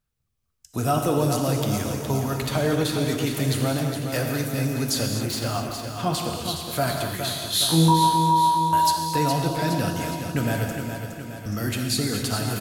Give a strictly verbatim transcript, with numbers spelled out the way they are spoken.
Without the ones like you, who work tirelessly to keep things running, everything would suddenly stop. Hospitals, factories, schools, they all depend on you, no matter the emergency or time of